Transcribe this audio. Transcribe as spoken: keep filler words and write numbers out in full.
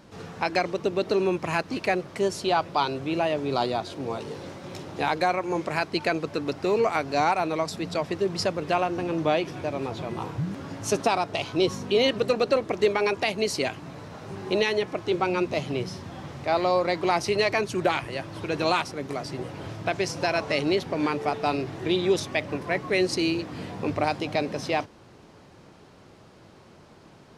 agar betul-betul memperhatikan kesiapan wilayah-wilayah semuanya. Ya, agar memperhatikan betul-betul agar analog switch off itu bisa berjalan dengan baik secara nasional. Secara teknis, ini betul-betul pertimbangan teknis ya. Ini hanya pertimbangan teknis. Kalau regulasinya kan sudah ya, sudah jelas regulasinya. Tapi secara teknis pemanfaatan reuse spektrum frekuensi, memperhatikan kesiapan